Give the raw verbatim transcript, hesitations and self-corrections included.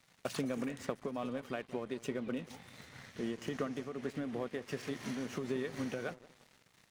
Trusting company, सबको मालूम है फ्लाइट बहुत ही अच्छी कंपनी है। तो ये थ्री ट्वेंटी फोर रुपीज़ में बहुत ही अच्छे शूज़ है ये विंटर का।